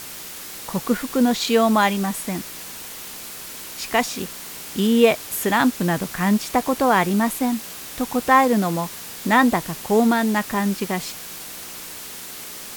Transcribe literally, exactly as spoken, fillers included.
克服のしようもありません。しかし、いいえ、スランプなど感じたことはありませんと答えるのもなんだか高慢な感じがし、